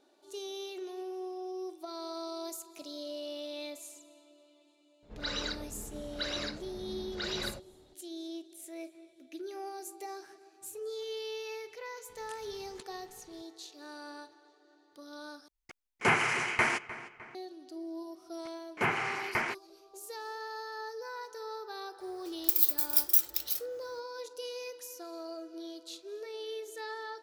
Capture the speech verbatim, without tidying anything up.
Тину воскрес, поселились птицы в гнездах, снег растаял, как свеча, пах духа воздух золотого кулича. Дождик солнечный